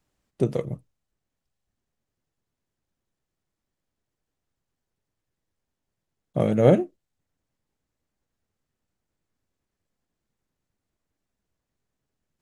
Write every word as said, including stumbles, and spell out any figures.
Te toca. A ver, a ver.